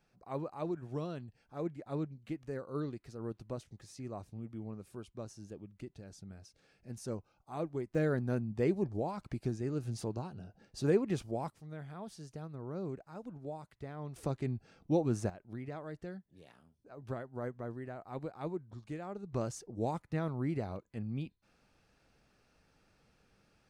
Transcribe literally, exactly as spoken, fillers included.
I, w- I would run. I would I would get there early because I rode the bus from Kasilof, and we'd be one of the first buses that would get to S M S. And so I would wait there, and then they would walk because they live in Soldotna. So they would just walk from their houses down the road. I would walk down fucking, what was that, Redoubt right there? Yeah. Right, right by Redoubt. I would I would get out of the bus, walk down Redoubt, and meet